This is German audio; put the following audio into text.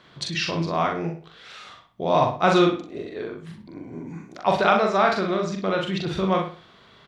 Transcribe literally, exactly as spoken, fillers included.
muss ich schon sagen, boah, also äh, auf der anderen Seite ne, sieht man natürlich eine Firma